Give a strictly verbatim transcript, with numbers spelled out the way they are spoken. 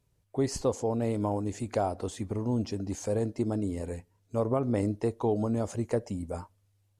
Questo fonema unificato si pronuncia in differenti maniere, normalmente come una fricativa.